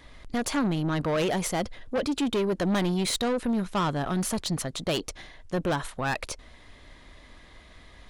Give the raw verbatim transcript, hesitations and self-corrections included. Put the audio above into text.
"Now tell me, my boy," I said, "what did you do with the money you stole from your father on such and such a date?" The bluff worked.